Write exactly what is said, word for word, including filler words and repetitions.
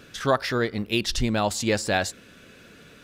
structure it in H T M L, C S S.